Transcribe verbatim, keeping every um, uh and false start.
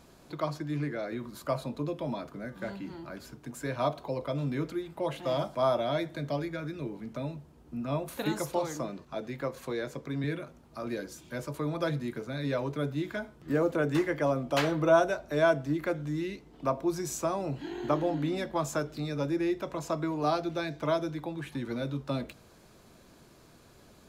o carro se desligar. E os carros são todos automáticos, né? Que aqui. Uhum. Aí você tem que ser rápido, colocar no neutro e encostar, é. parar e tentar ligar de novo. Então, não Transtorno. fica forçando. A dica foi essa primeira. Aliás, essa foi uma das dicas, né? E a outra dica, e a outra dica que ela não tá lembrada é a dica de, da posição da bombinha com a setinha da direita para saber o lado da entrada de combustível, né? Do tanque.